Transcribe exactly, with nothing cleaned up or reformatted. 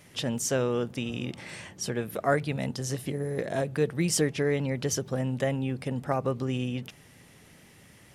And so the sort of argument is if you're a good researcher in your discipline, then you can probably